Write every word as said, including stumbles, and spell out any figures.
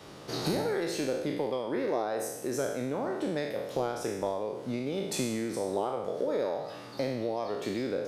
The other issue that people don't realize is that in order to make a plastic bottle, you need to use a lot of oil and water to do this.